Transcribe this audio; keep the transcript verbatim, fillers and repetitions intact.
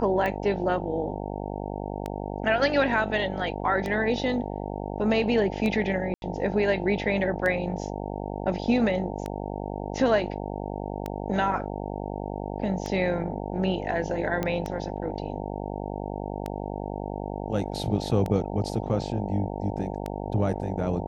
collective level. I don't think it would happen in like our generation, but maybe like future generations if we like retrained our brains of humans to like not consume meat as like our main source of protein. Like so, so but what's the question? Do you do you think do I think that would